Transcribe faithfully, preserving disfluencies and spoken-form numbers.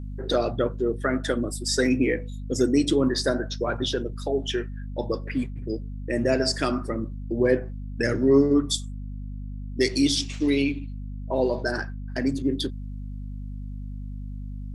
uh, Doctor Frank Thomas was saying here, is the need to understand the tradition, the culture of the people, and that has come from where their roots, the history, all of that. I need to be able to